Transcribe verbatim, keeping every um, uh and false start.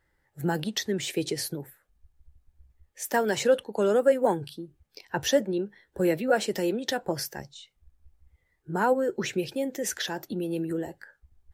w magicznym świecie snów. Stał na środku kolorowej łąki, a przed nim pojawiła się tajemnicza postać. Mały, uśmiechnięty skrzat imieniem Julek.